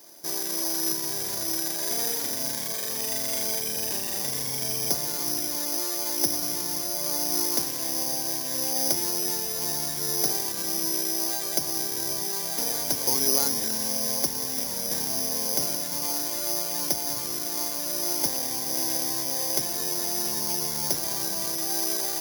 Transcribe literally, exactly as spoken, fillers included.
Ponylander.